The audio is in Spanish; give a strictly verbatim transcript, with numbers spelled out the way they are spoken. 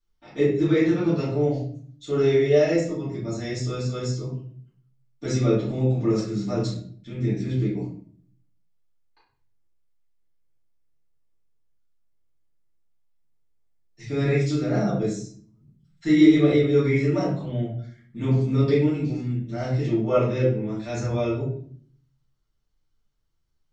Eh, te, te preguntan como, sobreviví a esto, porque pasa esto, esto, esto. Pues igual tú como compruebas que eso es falso. ¿Sí me entiendes? ¿Sí me explico? Es que no hay registros de nada, pues. Sí, y, y- y lo que dice el man, como no, no tengo ningún, nada que yo guarde de alguna casa o algo.